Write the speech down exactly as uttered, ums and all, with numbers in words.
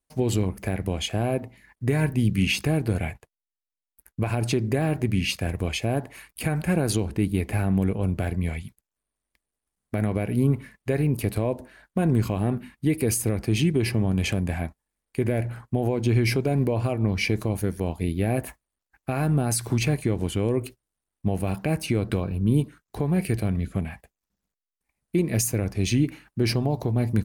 بزرگتر باشد دردی بیشتر دارد و هرچه درد بیشتر باشد کمتر از عهده تحمل آن برمی آییم. بنابراین در این کتاب من می‌خواهم یک استراتژی به شما نشان دهم که در مواجهه شدن با هر نوع شکاف واقعیت، اعم از کوچک یا بزرگ، موقت یا دائمی، کمکتان می‌کند. این استراتژی به شما کمک